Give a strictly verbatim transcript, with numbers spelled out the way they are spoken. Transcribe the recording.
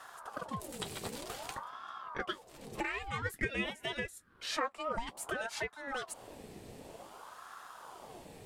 Trae nuevos canales de las Shocking Lips, de las Shocking Lips.